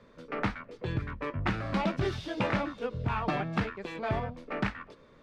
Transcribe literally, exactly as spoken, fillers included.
Politicians come to power, take it slow.